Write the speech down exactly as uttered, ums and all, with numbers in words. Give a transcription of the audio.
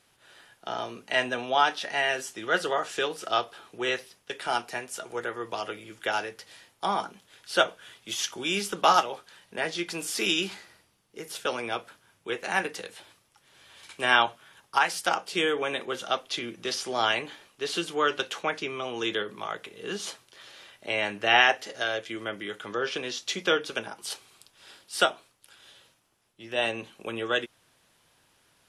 Um, and then watch as the reservoir fills up with the contents of whatever bottle you've got it on. So you squeeze the bottle, and as you can see, it's filling up with additive. Now, I stopped here when it was up to this line. This is where the twenty milliliter mark is, and that, uh, if you remember your conversion, is two-thirds of an ounce. So, you then, when you're ready,